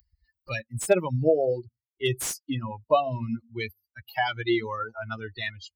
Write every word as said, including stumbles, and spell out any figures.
But instead of a mold, it's, you know, a bone with a cavity or another damaged